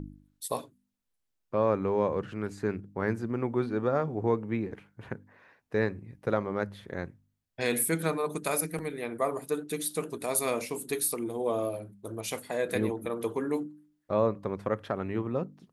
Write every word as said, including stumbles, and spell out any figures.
صح. اه اللي هو اوريجينال سين، وهينزل منه جزء بقى وهو كبير تاني طلع ما ماتش يعني. هي الفكرة إن أنا كنت عايز أكمل يعني بعد ما حضرت ديكستر، كنت عايز أشوف ديكستر اللي هو لما شاف حياة تانية نيو والكلام ده كله. اه انت ما اتفرجتش على نيو بلاد؟